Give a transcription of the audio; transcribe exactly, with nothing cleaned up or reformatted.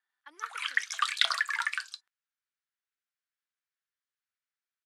Another feature.